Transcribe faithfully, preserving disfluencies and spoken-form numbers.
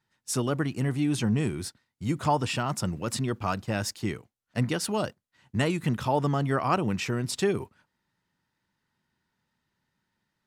Celebrity interviews or news, you call the shots on what's in your podcast queue. And guess what? Now you can call them on your auto insurance too.